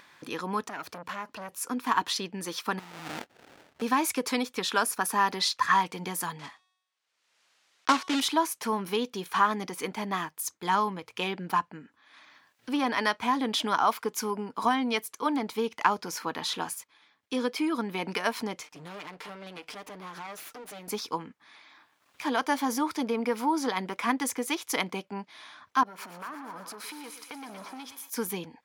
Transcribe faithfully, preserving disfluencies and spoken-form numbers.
ihre Mutter auf dem Parkplatz und verabschieden sich voneinander. Die weißgetünchte Schlossfassade strahlt in der Sonne. Auf dem Schlossturm weht die Fahne des Internats, blau mit gelbem Wappen. Wie an einer Perlenschnur aufgezogen, rollen jetzt unentwegt Autos vor das Schloss. Ihre Türen werden geöffnet, die Neuankömmlinge klettern heraus und sehen sich um. Carlotta versucht in dem Gewusel ein bekanntes Gesicht zu entdecken, aber von Mamo und Sophie ist immer noch nichts zu sehen.